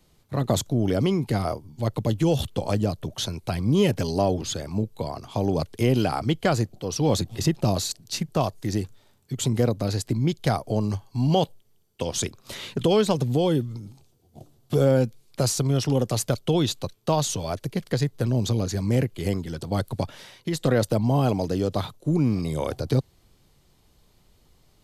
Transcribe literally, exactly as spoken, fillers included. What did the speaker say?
Rakas kuulija, minkä vaikkapa johtoajatuksen tai mietelauseen mukaan haluat elää? Mikä sitten on suosikki? Sitaas, sitaattisi yksinkertaisesti, mikä on mottosi? Ja toisaalta voi ö, tässä myös luodata sitä toista tasoa, että ketkä sitten on sellaisia merkkihenkilöitä vaikkapa historiasta ja maailmalta, joita kunnioitat,